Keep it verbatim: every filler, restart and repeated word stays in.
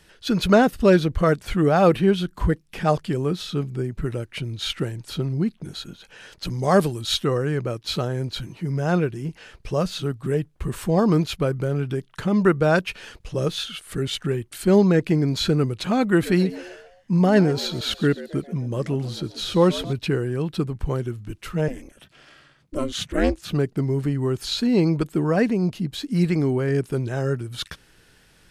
Since math plays a part throughout, here's a quick calculus of the production's strengths and weaknesses. It's a marvelous story about science and humanity, plus a great performance by Benedict Cumberbatch, plus first-rate filmmaking and cinematography, minus a script that muddles its source material to the point of betraying it. Those strengths make the movie worth seeing, but the writing keeps eating away at the narrative's